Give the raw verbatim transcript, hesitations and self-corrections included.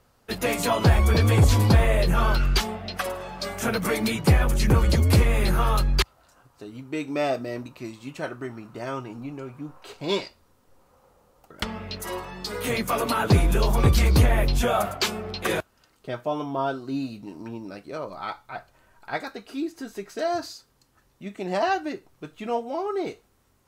The days y'all lack, but it makes you mad, huh? Trying to bring me down, but you know you can, huh? So you big mad, man, because you try to bring me down and you know you can't. Can't follow my lead, little homie can't catch up. Yeah. Can't follow my lead. I mean, like, yo, I, I, I got the keys to success. You can have it, but you don't want it.